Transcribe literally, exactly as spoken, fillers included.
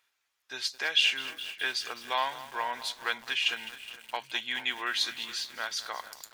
The statue is a long bronze rendition of the university's mascot.